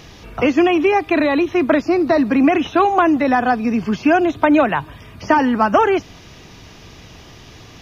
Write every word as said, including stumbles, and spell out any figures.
Es una idea que realiza y presenta el primer showman de la radiodifusión española, Salvador Est-